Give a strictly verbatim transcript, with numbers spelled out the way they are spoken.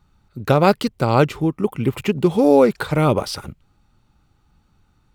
گوا کہ تاج ہوٹلک لفٹ چھ دۄہے خراب آسان۔